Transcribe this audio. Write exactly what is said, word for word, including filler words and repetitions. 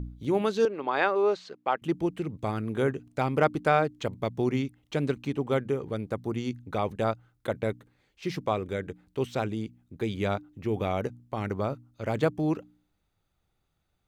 یِمو منٛزٕ نمایاں ٲس پاٹلی پُتر، بان گڑھ، تامراپتا، چمپاپوری، چندرکیتو گڑھ، ونتاپوری، گاؤڈا، کٹک، ششوپال گڑھ، توسالی، گیا، جوگاڑ، پانڈوا، راجاپور،